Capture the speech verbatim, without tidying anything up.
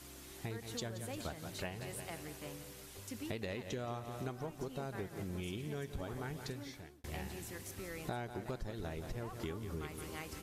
hay chân và trán. Hãy để cho Namrod của ta được nghỉ ngơi thoải mái trên sàn nhà. Ta cũng có thể lạy theo kiểu người.